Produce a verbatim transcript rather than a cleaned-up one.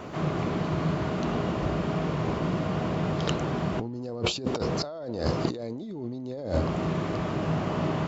У меня вообще-то Аня, и они у меня.